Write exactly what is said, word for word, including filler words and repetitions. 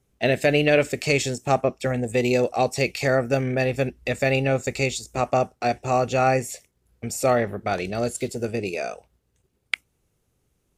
And if any notifications pop up during the video, I'll take care of them. And if, if any notifications pop up, I apologize. I'm sorry, everybody. Now let's get to the video.